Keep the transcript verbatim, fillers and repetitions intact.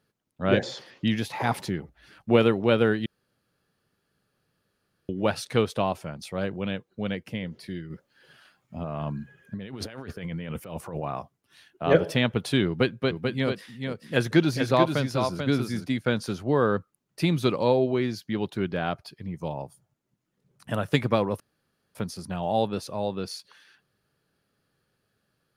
right? Yes. You just have to, whether whether you West Coast offense, right? When it when it came to, um, I mean, it was everything in the N F L for a while. Uh, yep. The Tampa too, but but but you know, but, you know, as good as these as offenses, as, offenses, as good as these defenses were, teams would always be able to adapt and evolve. And I think about offenses now, all of this, all of this